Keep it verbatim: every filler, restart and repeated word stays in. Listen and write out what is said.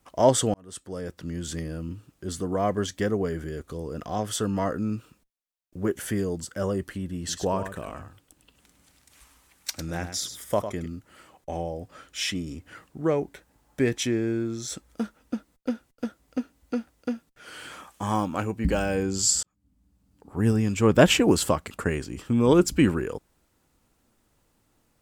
Also on display at the museum is the robber's getaway vehicle and Officer Martin Whitfield's L A P D squad, squad car. car. And that's, that's fucking, fucking all she wrote, bitches. um, I hope you guys really enjoyed. That shit was fucking crazy. Let's be real.